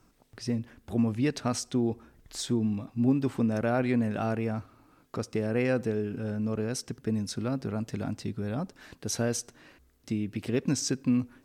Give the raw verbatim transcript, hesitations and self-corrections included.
gesehen. Promoviert hast du zum Mundo funerario nell'area costiera del äh, Noroeste Peninsula durante la Antigüedad. Das heißt, die Begräbnissitten